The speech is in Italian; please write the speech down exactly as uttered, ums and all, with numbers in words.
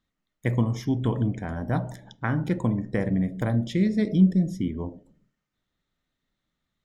È conosciuto in Canada anche con il termine francese intensivo.